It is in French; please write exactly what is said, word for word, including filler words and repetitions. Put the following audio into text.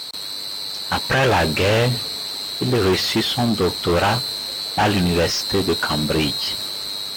Après la guerre, il reçut son doctorat à l'université de Cambridge.